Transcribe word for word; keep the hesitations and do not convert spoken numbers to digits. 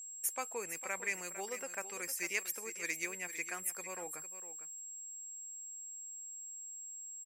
спокойной проблемой голода, который свирепствует в регионе Африканского Рога.